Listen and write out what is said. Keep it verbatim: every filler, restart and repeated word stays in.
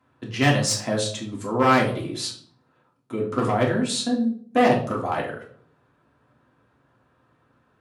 The genus has two varieties, good providers and bad providers.